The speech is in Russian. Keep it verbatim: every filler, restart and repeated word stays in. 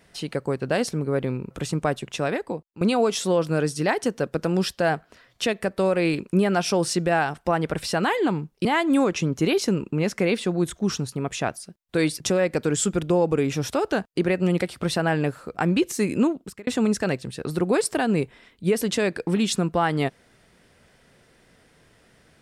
какой-то, да, если мы говорим про симпатию к человеку, мне очень сложно разделять это, потому что человек, который не нашел себя в плане профессиональном, я не очень интересен, мне, скорее всего, будет скучно с ним общаться. То есть человек, который супер добрый, еще что-то, и при этом у него никаких профессиональных амбиций, ну, скорее всего, мы не сконнектимся. С другой стороны, если человек в личном плане